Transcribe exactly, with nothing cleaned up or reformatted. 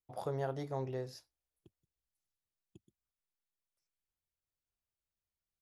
première ligue anglaise.